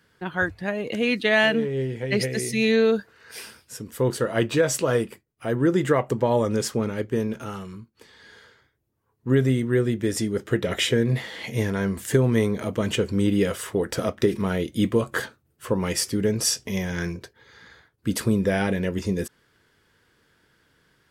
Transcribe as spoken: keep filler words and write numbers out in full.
A heart tight. Hey, Jen. Hey, hey, nice hey. to see you. Some folks are, I just like, I really dropped the ball on this one. I've been um, really, really busy with production, and I'm filming a bunch of media for to update my ebook for my students. And between that and everything that's